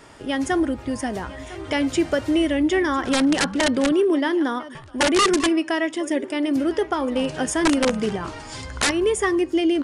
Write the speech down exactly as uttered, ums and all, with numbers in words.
यांचा मृत्यू झाला. त्यांची पत्नी रंजना यांनी आपल्या दोन्ही मुलांना वडील हृदयविकाराच्या झटक्याने मृत पावले असा निरोप दिला. आईने सांगितलेली